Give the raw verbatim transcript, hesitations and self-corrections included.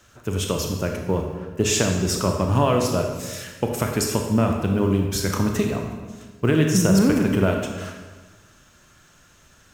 Det förstås med tanke på det kändisskap man har och sådär. Och faktiskt fått möten med olympiska kommittén. Och det är lite så här mm. spektakulärt.